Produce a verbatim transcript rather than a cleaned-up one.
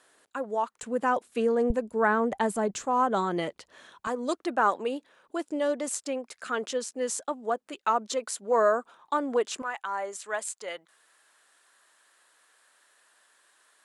I walked without feeling the ground as I trod on it. I looked about me with no distinct consciousness of what the objects were on which my eyes rested.